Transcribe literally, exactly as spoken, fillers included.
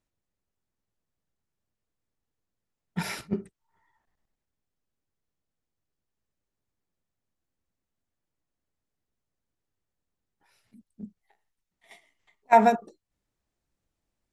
Tava